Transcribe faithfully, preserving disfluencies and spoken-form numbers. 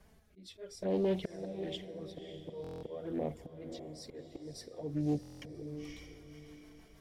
هیچ‌وقت سعی نکردم عشق واسه با بار مفهوم جنسیتی مثل آبی بکنم.